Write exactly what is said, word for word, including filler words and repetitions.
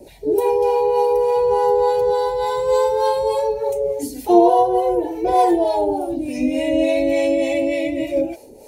for a melody.